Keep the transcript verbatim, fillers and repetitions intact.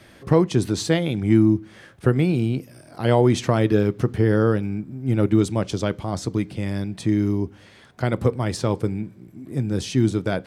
Approach is the same. You, for me, I always try to prepare and, you know, do as much as I possibly can to kind of put myself in in the shoes of that